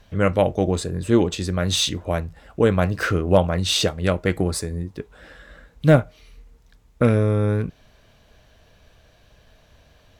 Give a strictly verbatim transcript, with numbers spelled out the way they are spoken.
也没有人帮我过过生日，所以我其实蛮喜欢，我也蛮渴望、蛮想要被过生日的。那，嗯、呃，